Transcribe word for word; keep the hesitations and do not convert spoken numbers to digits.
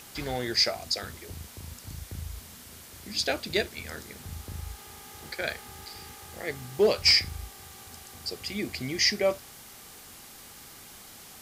in all your shots, aren't you? You're just out to get me, aren't you? Okay. Alright, Butch. It's up to you. Can you shoot out